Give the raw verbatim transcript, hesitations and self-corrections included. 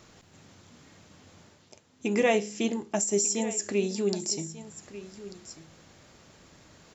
играй в фильм assassin's creed unity